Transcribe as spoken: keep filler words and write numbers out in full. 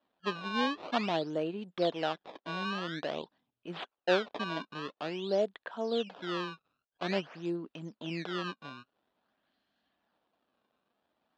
The view from my Lady Deadlock's own window is ultimately a lead-colored view and a view in Indian ink.